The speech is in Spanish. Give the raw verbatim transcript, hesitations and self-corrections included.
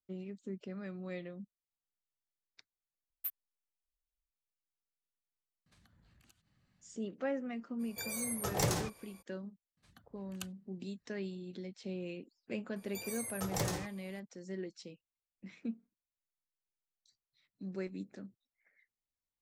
Sí, estoy que me muero. Sí, pues me comí como un huevo frito con juguito y le eché, encontré queso parmesano en la nevera, entonces se lo eché. Un huevito.